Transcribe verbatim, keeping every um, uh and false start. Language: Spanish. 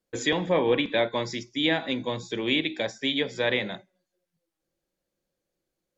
Su diversión favorita consistía en construir castillos de arena.